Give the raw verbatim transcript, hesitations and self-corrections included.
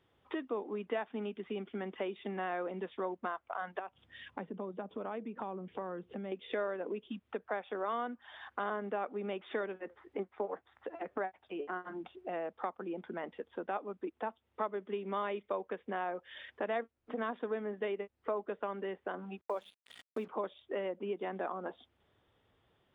but we definitely need to see implementation now in this roadmap, and that's, I suppose, that's what I'd be calling for, is to make sure that we keep the pressure on and that we make sure that it's enforced uh, correctly and uh, properly implemented. So that would be that's probably my focus now. That every International Women's Day they focus on this and we push we push uh, the agenda on it.